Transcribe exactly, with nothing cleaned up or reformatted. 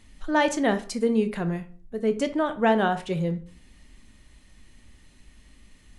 polite enough to the newcomer, but they did not run after him.